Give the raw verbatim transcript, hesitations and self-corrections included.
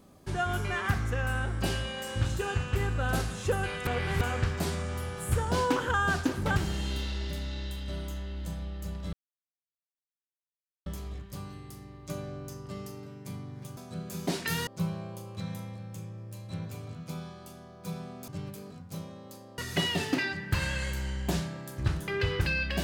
Don't matter. Should give up, should give up. So hard to find.